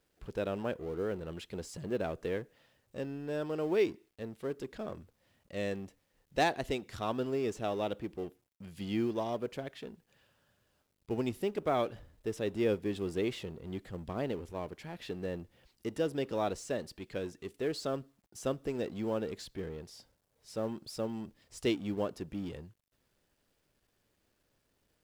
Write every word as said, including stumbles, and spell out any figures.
put that on my order, and then I'm just going to send it out there, and I'm going to wait and for it to come. And that, I think, commonly is how a lot of people view law of attraction. But when you think about this idea of visualization and you combine it with law of attraction, then it does make a lot of sense, because if there's some something that you want to experience, some some state you want to be in,